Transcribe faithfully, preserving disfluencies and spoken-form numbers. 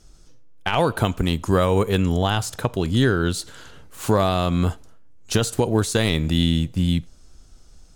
our company grow in the last couple of years from just what we're saying, the the